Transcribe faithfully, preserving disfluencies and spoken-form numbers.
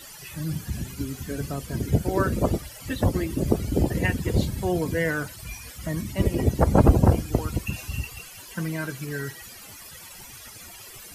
We read about that before. Physically, the head gets full of air, and any, any more coming out of here